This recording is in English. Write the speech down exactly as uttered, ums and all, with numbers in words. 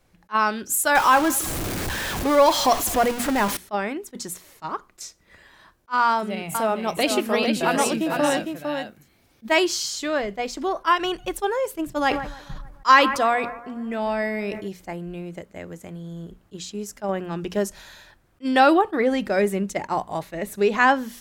Um, so I was, we were all hotspotting from our phones, which is fucked. Um, so I'm not. They should reimburse. I'm not looking forward. looking forward. They should. They should. Well, I mean, it's one of those things where, like, I don't know if they knew that there was any issues going on because no one really goes into our office. We have